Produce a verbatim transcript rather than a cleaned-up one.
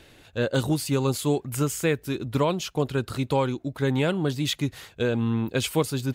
A Rússia lançou dezassete drones contra território ucraniano, mas diz que um, as forças de